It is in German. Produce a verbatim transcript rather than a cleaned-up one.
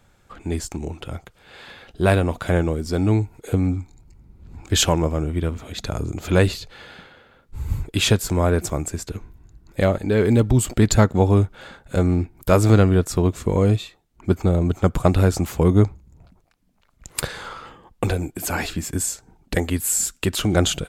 nächsten Montag. Leider noch keine neue Sendung. Ähm, wir schauen mal, wann wir wieder für euch da sind. Vielleicht, ich schätze mal, der zwanzigste Ja, in der in der Buß- und B-Tag-Woche, ähm, da sind wir dann wieder zurück für euch mit einer mit einer brandheißen Folge. Und dann sage ich, wie es ist. Dann geht's geht's schon ganz